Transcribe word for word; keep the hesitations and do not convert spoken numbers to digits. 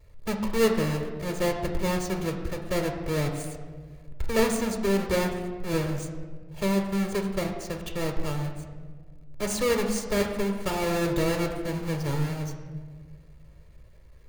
He quivered as at the passage of prophetic breaths. Places where death is had these effects of tripods. A sort of stifling fire darted from his eyes.